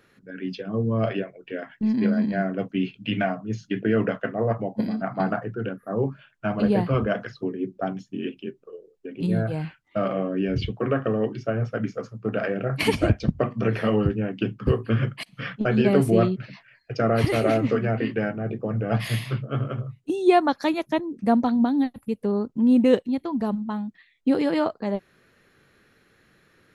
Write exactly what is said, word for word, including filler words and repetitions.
dari Jawa yang udah istilahnya mm-hmm. lebih dinamis gitu ya, udah kenal lah mau kemana-mana mm-hmm. itu udah tahu. Nah mereka yeah. itu agak kesulitan sih gitu. Jadinya iya. uh, ya syukurlah kalau misalnya saya bisa satu daerah bisa cepat bergaulnya gitu. Tadi iya itu sih. Buat acara-acara untuk nyari dana di kondangan. Iya makanya kan gampang banget gitu. Ngidenya tuh gampang. Yuk yuk yuk kata